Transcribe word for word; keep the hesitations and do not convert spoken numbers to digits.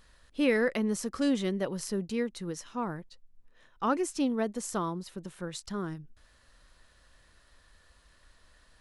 Here, in the seclusion that was so dear to his heart, Augustine read the Psalms for the first time.